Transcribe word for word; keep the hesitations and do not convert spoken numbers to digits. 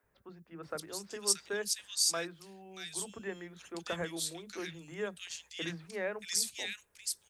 positiva, sabe? Eu não sei você, mas o grupo de amigos que eu carrego muito hoje em dia, eles vieram principalmente